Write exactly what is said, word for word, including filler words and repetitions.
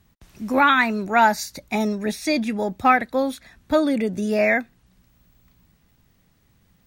Grime, rust, and residual particles polluted the air.